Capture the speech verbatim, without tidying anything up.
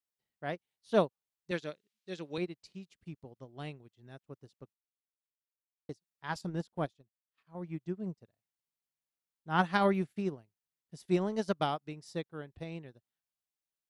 right? So there's a there's a way to teach people the language, and that's what this book is. Ask them this question: how are you doing today? Not how are you feeling, because feeling is about being sick or in pain, or the